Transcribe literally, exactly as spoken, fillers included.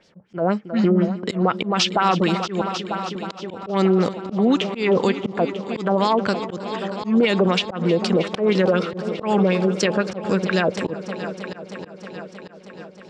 и масштабы, и все. Он лучше очень так подавал, как вот мега масштабное кино в трейлерах, в промо и везде. Как твой взгляд?